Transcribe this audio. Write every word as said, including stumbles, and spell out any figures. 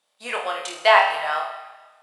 You don't want to do that, you know.